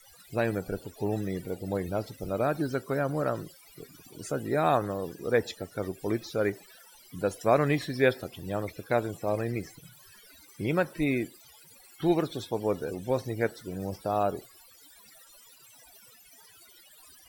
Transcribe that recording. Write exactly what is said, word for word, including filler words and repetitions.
znaju me preko kolumni i preko mojih nastupa na radiju, za koje ja moram sad javno reći, kad kažu političari, da stvarno nisu izvještačeni. Ja ono što kažem stvarno i mislim. I imati tu vrstu slobode u Bosni i Hercegovini, u Mostaru,